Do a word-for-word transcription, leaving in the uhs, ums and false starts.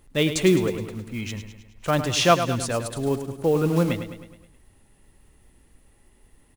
They too were in confusion, trying to shove themselves towards the fallen women.